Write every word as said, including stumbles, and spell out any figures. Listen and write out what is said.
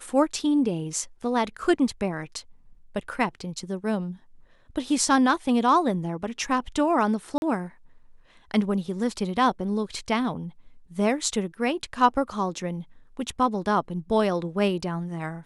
Fourteen days the lad couldn't bear it, but crept into the room. But he saw nothing at all in there but a trap door on the floor. And when he lifted it up and looked down, there stood a great copper cauldron, which bubbled up and boiled way down there.